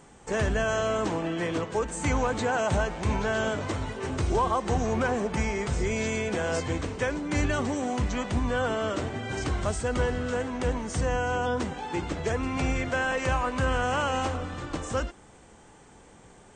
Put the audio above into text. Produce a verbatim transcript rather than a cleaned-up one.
سلام للقدس وجاهدنا، وأبو مهدي فينا بالدم له جدنا، قسما لن ننساه بالدم بايعنا.